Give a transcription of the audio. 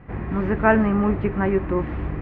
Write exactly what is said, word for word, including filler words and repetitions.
музыкальный мультик на ютуб